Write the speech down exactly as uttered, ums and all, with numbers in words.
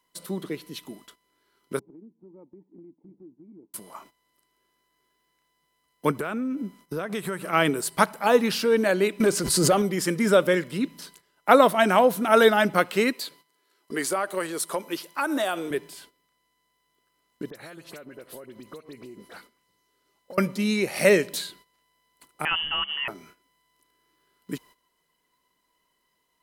Das tut richtig gut. Das dringt sogar bis in die tiefe Seele vor. Und dann sage ich euch eines, packt all die schönen Erlebnisse zusammen, die es in dieser Welt gibt, alle auf einen Haufen, alle in ein Paket. Und ich sage euch, es kommt nicht annähernd mit, mit der Herrlichkeit, mit der Freude, die Gott dir geben kann. Und die hält an.